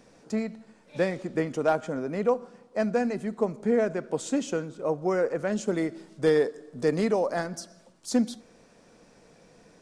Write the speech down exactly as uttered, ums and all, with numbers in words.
teeth, then the introduction of the needle, and then if you compare the positions of where eventually the, the needle ends, seems